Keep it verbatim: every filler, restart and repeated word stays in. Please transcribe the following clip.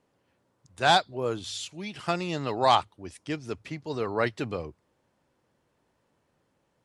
That was Sweet Honey in the Rock with Give the People Their Right to Vote.